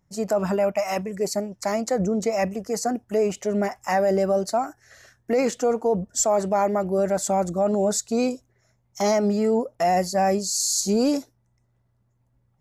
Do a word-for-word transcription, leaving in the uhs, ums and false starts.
चाहिँ तपाईहरुलाई एउटा एप्लिकेसन चाहिन्छ जुन चाहिँ एप्लिकेसन प्ले स्टोरमा अवेलेबल छ। प्ले स्टोर को सर्च बार में गएर सर्च गर्नुहोस् कि M U S I C